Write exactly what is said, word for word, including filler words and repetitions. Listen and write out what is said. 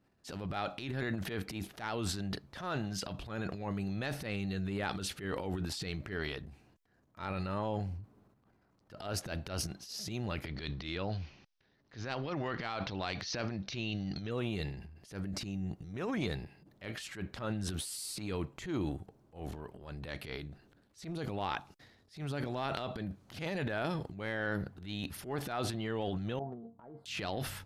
of about eight hundred fifty thousand tons of planet-warming methane in the atmosphere over the same period. I don't know. To us, that doesn't seem like a good deal. Because that would work out to like seventeen million, seventeen million extra tons of C O two over one decade. Seems like a lot. Seems like a lot up in Canada, where the four thousand year old Milne ice shelf